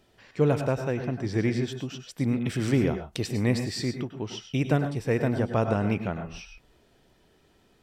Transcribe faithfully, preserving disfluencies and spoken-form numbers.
Και όλα αυτά θα είχαν τις ρίζες τους στην εφηβεία και στην αίσθησή του πως ήταν και θα ήταν για πάντα ανίκανος.